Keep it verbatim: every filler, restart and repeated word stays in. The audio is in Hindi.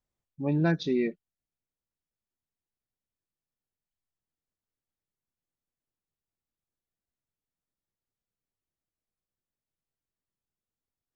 मिलना चाहिए।